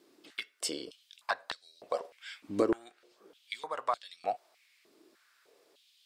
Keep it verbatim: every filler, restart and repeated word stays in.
itti adda bahu baru. Baruu yoo barbaadan immoo